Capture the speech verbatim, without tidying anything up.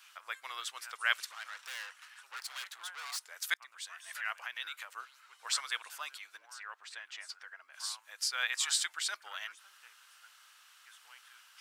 Like one of those ones the rabbit's behind right there, where it's only up to his waist, that's fifty percent. And if you're not behind any cover, or someone's able to flank you, then it's zero percent chance that they're going to miss. It's uh, it's just super simple, and